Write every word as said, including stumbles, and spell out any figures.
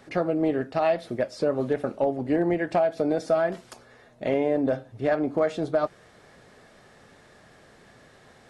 Turbine meter types. We've got several different oval gear meter types on this side. And uh, if you have any questions about